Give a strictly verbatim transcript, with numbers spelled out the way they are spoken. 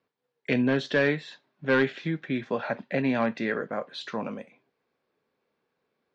In those days, very few people had any idea about astronomy.